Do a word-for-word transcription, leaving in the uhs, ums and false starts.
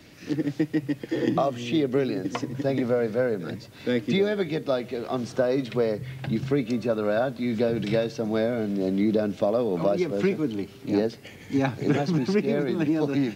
of sheer brilliance. Thank you very, very much. Thank you. Do you ever get, like, on stage where you freak each other out? You go to go somewhere and, and you don't follow, or oh, vice yeah, versa? Frequently. Yeah. Yes? Yeah. It must be scary for you.